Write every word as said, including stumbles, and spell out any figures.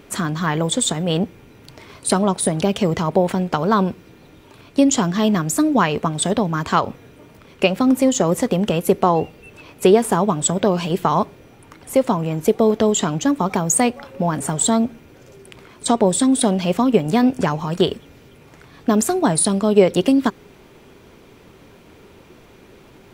殘骸露出水面。上落船嘅橋頭部分倒冧。現場係南生圍宏水道碼頭。警方朝早七點幾接報，指一艘宏水道起火，消防員接報到場將火救熄，冇人受傷。初步相信起火原因有可疑。南生圍上個月已經發